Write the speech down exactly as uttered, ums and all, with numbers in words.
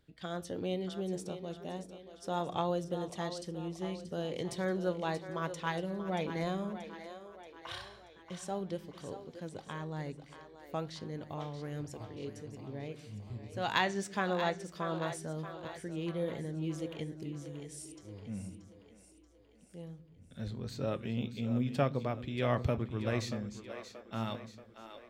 concert management and stuff like that. So I've always been attached to music. But in terms of like my title right now, it's so difficult because I like function in all realms of creativity, right? Mm-hmm. So I just kind of like to call myself a creator and a music enthusiast. Mm-hmm. Yeah. That's what's up. And, and when you talk about P R, public relations, um,